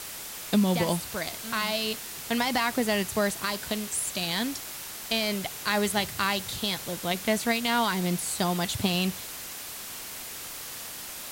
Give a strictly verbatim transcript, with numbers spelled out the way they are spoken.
immobile. Desperate. Mm-hmm. I, when my back was at its worst, I couldn't stand. And I was like, I can't live like this right now. I'm in so much pain.